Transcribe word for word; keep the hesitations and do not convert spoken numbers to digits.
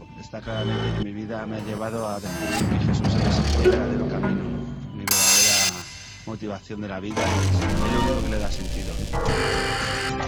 Está claramente que mi vida me ha llevado a descubrir que Jesús es el verdadero camino, mi verdadera motivación de la vida, es el único que le da sentido.